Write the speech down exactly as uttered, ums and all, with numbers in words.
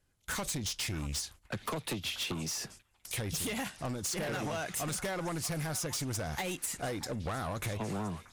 Cottage cheese. A cottage cheese. Katie. Yeah. On a scale yeah, that of, works. On a scale of one to ten, how sexy was that? Eight. Eight. Oh, wow. Okay. Oh, wow.